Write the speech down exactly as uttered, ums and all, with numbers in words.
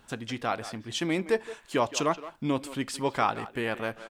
digitale semplicemente chiocciola Notflix vocale per